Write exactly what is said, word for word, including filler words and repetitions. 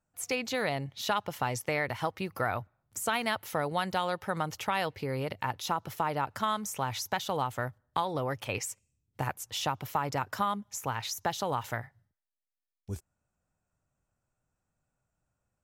stage you're in, Shopify's there to help you grow. Sign up for a one dollar per month trial period at shopify.com slash special offer, all lowercase. That's shopify.com slash special offer.